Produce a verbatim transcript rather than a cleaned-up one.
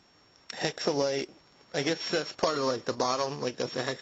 Hexalite. I guess that's part of like the bottom, like that's a hex.